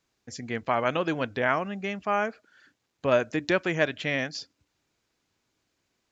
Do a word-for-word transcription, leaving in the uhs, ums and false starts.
It's in game five. I know they went down in game five, but they definitely had a chance.